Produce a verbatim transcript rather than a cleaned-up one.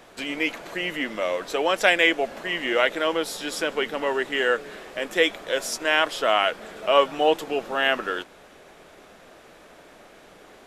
A unique preview mode. So once I enable preview, I can almost just simply come over here and take a snapshot of multiple parameters.